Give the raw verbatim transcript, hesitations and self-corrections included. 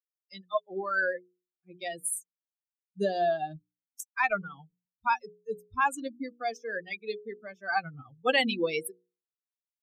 and or I guess the, I don't know, it's positive peer pressure or negative peer pressure. I don't know. But anyways,